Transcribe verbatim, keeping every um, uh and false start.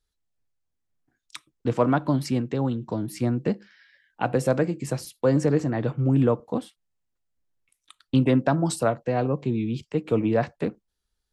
de forma consciente o inconsciente, a pesar de que quizás pueden ser escenarios muy locos, intenta mostrarte algo que viviste, que olvidaste,